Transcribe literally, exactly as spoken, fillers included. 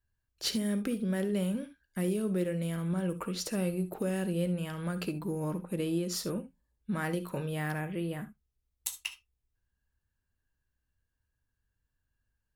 Ceng abic maleng aye obedo nino ma lukristayo gikwero iye nino ma kiguro kwede Yecu malo i kom yat ariya.